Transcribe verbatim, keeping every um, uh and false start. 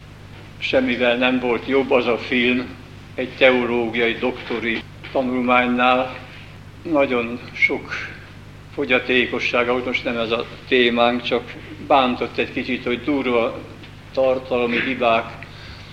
Semmivel nem volt jobb az a film egy teológiai doktori tanulmánynál. Nagyon sok fogyatékossága volt, most nem ez a témánk, csak bántott egy kicsit, hogy durva tartalmi hibák